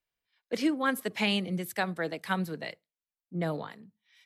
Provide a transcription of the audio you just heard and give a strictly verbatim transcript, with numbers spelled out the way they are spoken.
But who wants the pain and discomfort that comes with it? No one.